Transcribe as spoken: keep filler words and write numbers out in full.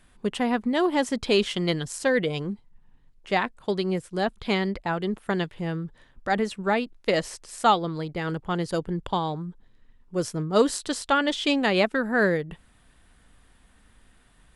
which I have no hesitation in asserting, Jack, holding his left hand out in front of him, brought his right fist solemnly down upon his open palm, was the most astonishing I ever heard.